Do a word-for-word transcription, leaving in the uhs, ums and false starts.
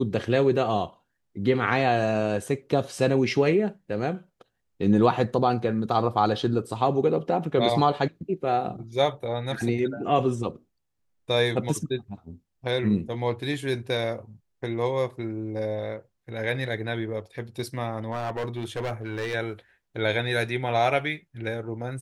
الدخلاوي ده اه جه معايا سكه في ثانوي شويه، تمام. لان الواحد طبعا كان متعرف على شله صحابه كده وبتاع، فكانوا اه، بيسمعوا الحاجات دي ف بالظبط، اه، نفس يعني الكلام. اه بالظبط. طيب ما فبتسمع. قلت حلو. امم طب ما قلتليش انت في اللي هو في ال... في الاغاني الاجنبي بقى، بتحب تسمع انواع برضو شبه اللي هي ال- الاغاني القديمه العربي اللي هي الرومانسي